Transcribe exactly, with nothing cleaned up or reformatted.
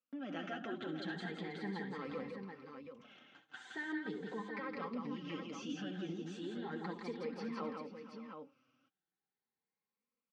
因為大家報道詳細嘅新聞內容。三名國家黨議員辭去原始內閣職位之後，